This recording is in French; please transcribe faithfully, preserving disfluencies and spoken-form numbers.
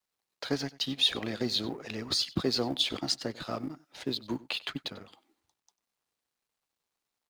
Très active sur les réseaux, elle est aussi présente sur Instagram, Facebook, Twitter.